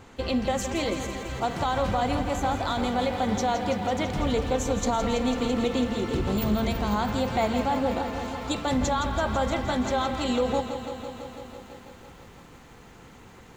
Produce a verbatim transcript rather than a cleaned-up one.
Industrialist और कारोबारियों के साथ आने वाले पंचायत के बजट को लेकर सुझाव लेने के लिए मीटिंग की गई। वहीं उन्होंने कहा कि यह पहली बार होगा कि पंजाब का बजट पंजाब के लोगों को